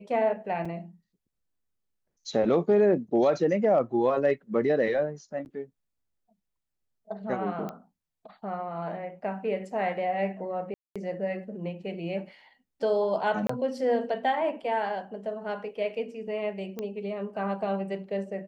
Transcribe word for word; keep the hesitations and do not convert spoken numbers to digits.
क्या प्लान है? चलो फिर गोवा चलें क्या? गोवा लाइक बढ़िया रहेगा इस टाइम पे। क्या बोलते हो? हाँ। हाँ, काफी अच्छा आइडिया है, गोवा भी जगह है घूमने के लिए। तो है आपको ना? कुछ पता है क्या? मतलब वहाँ पे क्या क्या चीजें हैं देखने के लिए, हम कहाँ कहाँ विजिट कर